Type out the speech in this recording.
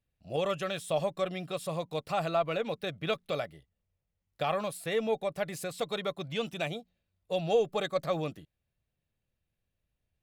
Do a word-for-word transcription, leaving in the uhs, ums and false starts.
ମୋର ଜଣେ ସହକର୍ମୀଙ୍କ ସହ କଥା ହେଲାବେଳେ ମୋତେ ବିରକ୍ତ ଲାଗେ, କାରଣ ସେ ମୋ କଥାଟି ଶେଷ କରିବାକୁ ଦିଅନ୍ତି ନାହିଁ ଓ ମୋ ଉପରେ କଥା ହୁଅନ୍ତି।